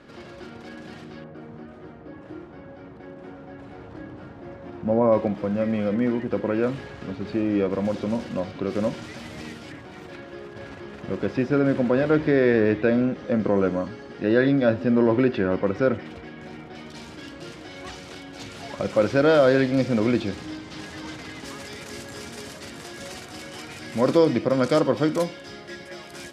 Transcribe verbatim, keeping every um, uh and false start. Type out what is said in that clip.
Vamos a acompañar a mi amigo que está por allá. No sé si habrá muerto o no. No, creo que no. Lo que sí sé de mi compañero es que está en, en problemas. Y hay alguien haciendo los glitches, al parecer. Al parecer hay alguien haciendo glitches. Muerto, dispara en la cara, perfecto.